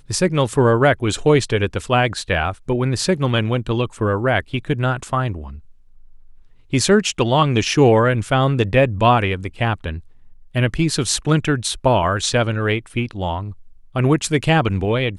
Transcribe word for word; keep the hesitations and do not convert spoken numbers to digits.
The signal for a wreck was hoisted at the flagstaff, but when the signalman went to look for a wreck, he could not find one. He searched along the shore and found the dead body of the captain and a piece of splintered spar seven or eight feet long, on which the cabin boy had